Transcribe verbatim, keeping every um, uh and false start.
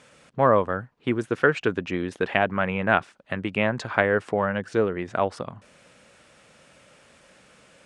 Moreover, he was the first of the Jews that had money enough, and began to hire foreign auxiliaries also.